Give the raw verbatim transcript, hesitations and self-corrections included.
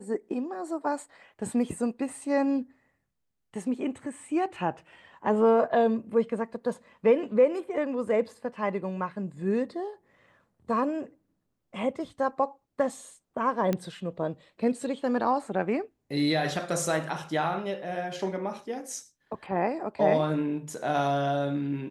immer so was, das mich so ein bisschen, das mich interessiert hat. Also, ähm, wo ich gesagt habe, dass wenn, wenn ich irgendwo Selbstverteidigung machen würde, dann hätte ich da Bock, das da reinzuschnuppern. Kennst du dich damit aus, oder wie? Ja, ich habe das seit acht Jahren äh, schon gemacht jetzt. Okay, okay. Und ähm,